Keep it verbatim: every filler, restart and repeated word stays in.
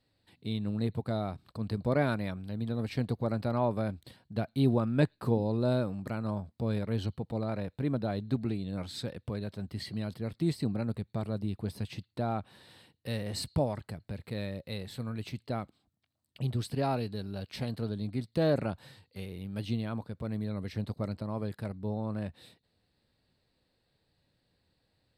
In un'epoca contemporanea, nel millenovecentoquarantanove, da Ewan McCall, un brano poi reso popolare prima dai Dubliners e poi da tantissimi altri artisti, un brano che parla di questa città eh, sporca, perché eh, sono le città industriali del centro dell'Inghilterra, e immaginiamo che poi nel millenovecentoquarantanove il carbone